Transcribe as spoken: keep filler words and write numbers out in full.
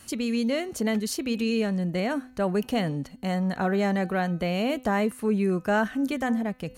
십이 위는 지난주 십일 위였는데요. The Weeknd and Ariana Grande의 Die For You가 한 계단 하락했고